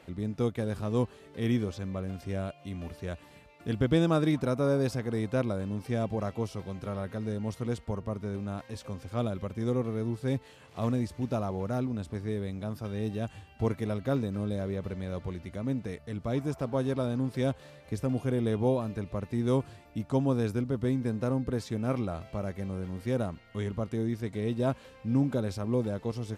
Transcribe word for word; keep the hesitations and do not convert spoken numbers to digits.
El viento que ha dejado heridos en Valencia y Murcia. El P P de Madrid trata de desacreditar la denuncia por acoso contra el alcalde de Móstoles por parte de una exconcejala. El partido lo reduce a una disputa laboral, una especie de venganza de ella, porque el alcalde no le había premiado políticamente. El País destapó ayer la denuncia que esta mujer elevó ante el partido y cómo desde el P P intentaron presionarla para que no denunciara. Hoy el partido dice que ella nunca les habló de acoso sexual